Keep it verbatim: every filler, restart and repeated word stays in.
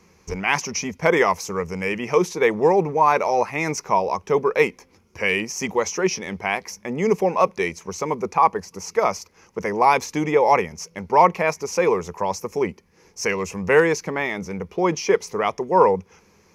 And Master Chief Petty Officer of the Navy hosted a worldwide all-hands call October eighth. Pay, sequestration impacts, and uniform updates were some of the topics discussed with a live studio audience and broadcast to sailors across the fleet. Sailors from various commands and deployed ships throughout the world